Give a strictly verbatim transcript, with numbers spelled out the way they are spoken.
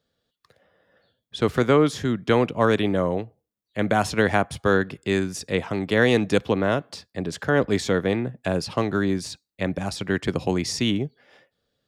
So for those who don't already know, Ambassador Habsburg is a Hungarian diplomat and is currently serving as Hungary's ambassador to the Holy See.